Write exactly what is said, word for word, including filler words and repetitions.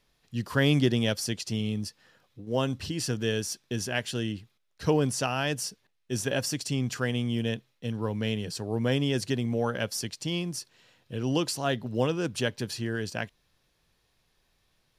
Ukraine getting F sixteens, one piece of this is actually coincides is the F sixteen training unit in Romania. So Romania is getting more F sixteens. It looks like one of the objectives here is to